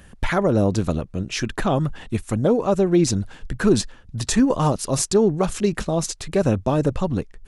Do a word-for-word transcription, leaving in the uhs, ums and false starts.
Parallel development should come, if for no other reason, because the two arts are still roughly classed together by the public.